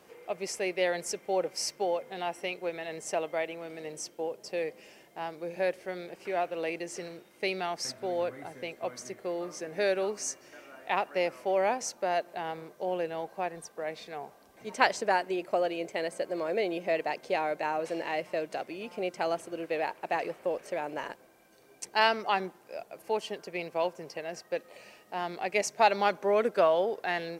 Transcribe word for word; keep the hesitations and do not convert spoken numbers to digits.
Obviously they're in support of sport, and I think women and celebrating women in sport too. Um, we heard from a few other leaders in female sport, I think obstacles and hurdles out there for us, but um, all in all quite inspirational. You touched about the equality in tennis at the moment, and you heard about Kiara Bowers and the A F L W. Can you tell us a little bit about, about your thoughts around that? Um, I'm fortunate to be involved in tennis, but um, I guess part of my broader goal and